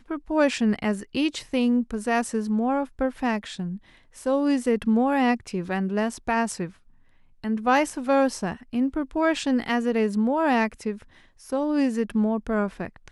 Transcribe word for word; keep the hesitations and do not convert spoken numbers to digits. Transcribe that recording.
proportion as each thing possesses more of perfection, so is it more active and less passive, and vice versa. In proportion as it is more active, so is it more perfect.